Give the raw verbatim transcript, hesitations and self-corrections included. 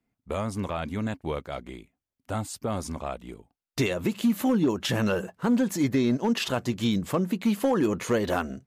Börsenradio Network A G. Das Börsenradio. Der Wikifolio Channel. Handelsideen und Strategien von Wikifolio Tradern.